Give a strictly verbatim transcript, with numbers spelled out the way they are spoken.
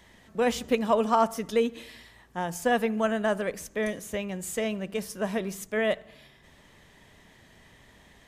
worshipping wholeheartedly, uh, serving one another, experiencing and seeing the gifts of the Holy Spirit.